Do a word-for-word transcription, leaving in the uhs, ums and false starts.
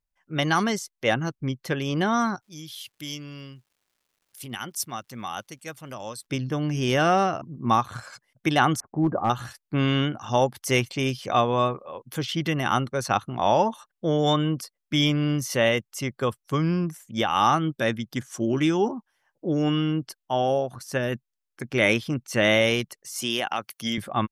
Mein Name ist Bernhard Mitterlehner. Ich bin Finanzmathematiker von der Ausbildung her, mache Bilanzgutachten hauptsächlich, aber verschiedene andere Sachen auch und bin seit circa fünf Jahren bei Wikifolio und auch seit der gleichen Zeit sehr aktiv am